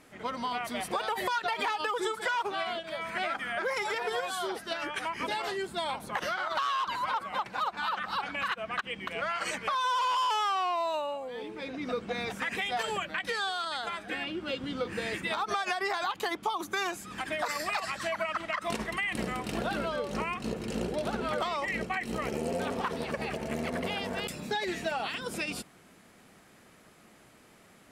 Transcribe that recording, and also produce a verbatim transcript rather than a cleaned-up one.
Put them on two step. What the fuck they gotta do with you coming? We ain't giving you two step. Giving you some. I'm sorry. I messed up. I can't do that. Oh! Man, you make me look bad. I can't do it. I can't do it. Man, you make me look bad. I'm not letting him. I can't post this. I tell you what I will. I tell you what I'll do with that Cobra Commander, though. Huh? Oh. Give me the bike running. Say yourself. I don't say shit.